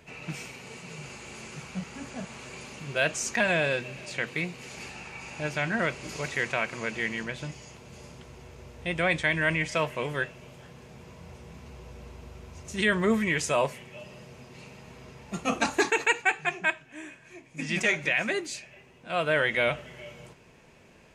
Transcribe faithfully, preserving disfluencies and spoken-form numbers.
That's kind of trippy. I was wondering what, what you were talking about during your mission. Hey, Dwayne, trying to run yourself over. You're moving yourself. Did you take damage? Oh, there we go.